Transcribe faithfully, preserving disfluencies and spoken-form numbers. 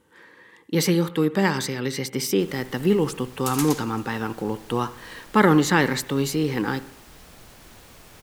Ja se johtui pääasiallisesti siitä, että vilustuttua muutaman päivän kuluttua paroni sairastui siihen aikaan.